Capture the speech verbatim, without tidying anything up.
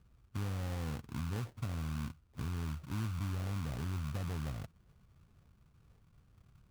Well, this time, it was, it was beyond that. It was double that.